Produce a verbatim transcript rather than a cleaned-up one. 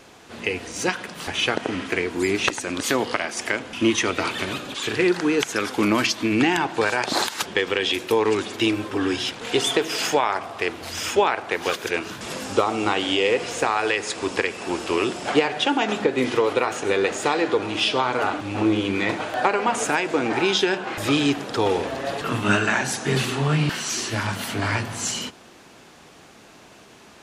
exact așa cum trebuie și să nu se oprească niciodată, trebuie să-l cunoști neapărat pe vrăjitorul timpului. Este foarte, foarte bătrân. Doamna ieri s-a ales cu trecutul, iar cea mai mică dintre odraslele sale, domnișoara mâine, a rămas să aibă în grijă viitor. Vă las pe voi să aflați